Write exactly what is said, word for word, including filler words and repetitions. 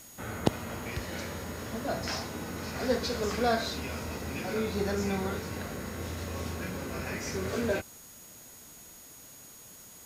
خلاص هذا تشغل فلاش يجي ذا المنور.